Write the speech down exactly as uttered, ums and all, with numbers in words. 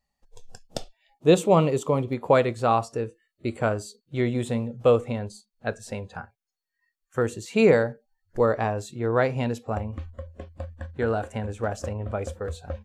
This one is going to be quite exhaustive because you're using both hands at the same time. Versus here, whereas your right hand is playing, your left hand is resting and vice versa.